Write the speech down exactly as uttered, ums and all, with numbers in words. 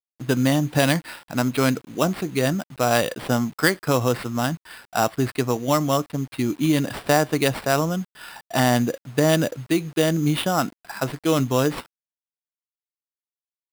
the Man Penner, and I'm joined once again by some great co-hosts of mine. Uh, please give a warm welcome to Ian Stadzagas-Stadelman and Ben, Big Ben Michon. How's it going, boys?